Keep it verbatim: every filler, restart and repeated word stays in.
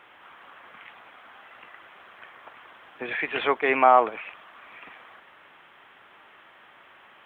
Deze fiets is ook eenmalig.